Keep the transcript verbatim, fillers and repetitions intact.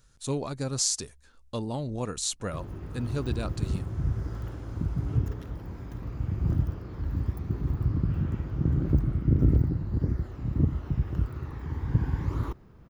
So I got a stick, a long water sprout, and held it out to him.